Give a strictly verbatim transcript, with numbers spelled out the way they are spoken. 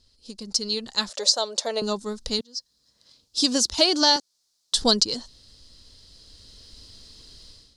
he continued, after some turning over of pages. "He was paid last twentieth.